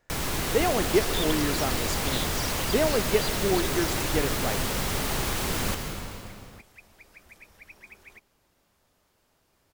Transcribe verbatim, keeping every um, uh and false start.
They only get four years on this campus. They only get four years to get it right.